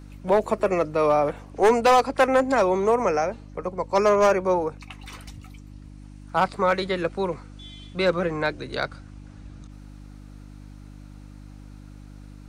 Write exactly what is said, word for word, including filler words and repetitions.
બહુ ખતરનાક દવા આવે. ઓમ દવા ખતરનાક ના આવે, ઓમ નોર્મલ આવે, પણ ટૂંકમાં કલર વાળી બહુ હોય. હાથમાં અડી જાય એટલે પૂરું, બે ભરીને નાખી દેજે આખા.